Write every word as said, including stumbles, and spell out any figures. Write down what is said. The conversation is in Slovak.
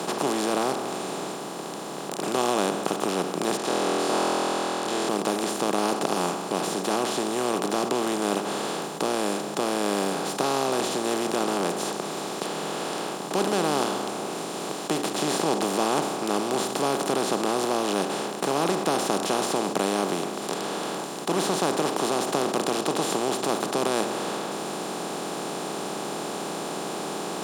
ako vyzerá. No ale akože nestiaľujem sa, som takisto rád a vlastne ďalší New York Double Winner, to je, to je stále ešte nevídaná vec. Poďme na pick číslo dva, na mužstva, ktoré som nazval, že kvalita sa časom prejaví. Tu by som sa aj trošku zastavil, pretože toto sú mužstva, ktoré